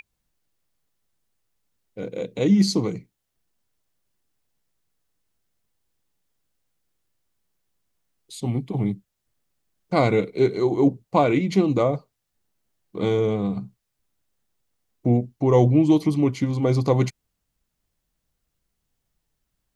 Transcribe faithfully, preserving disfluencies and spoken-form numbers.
É, é, é isso, velho. Sou muito ruim. Cara, eu, eu eu parei de andar ah, por, por alguns outros motivos, mas eu tava